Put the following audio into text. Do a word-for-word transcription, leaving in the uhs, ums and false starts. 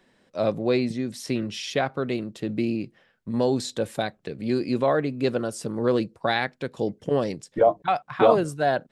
of ways you've seen shepherding to be most effective. You, you've already given us some really practical points. Yeah. How, how yeah. is that